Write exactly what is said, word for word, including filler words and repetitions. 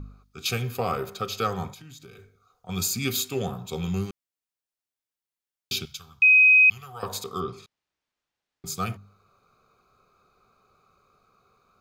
The Chang five touched down on Tuesday on the Sea of Storms on the moon to lunar rocks to Earth. Since